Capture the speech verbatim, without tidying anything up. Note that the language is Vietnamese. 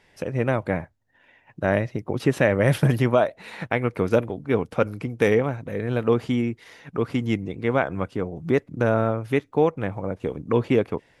sẽ thế nào cả. Đấy thì cũng chia sẻ với em là như vậy. Anh là kiểu dân cũng kiểu thuần kinh tế mà, đấy nên là đôi khi đôi khi nhìn những cái bạn mà kiểu viết ờ, viết code này, hoặc là kiểu đôi khi là kiểu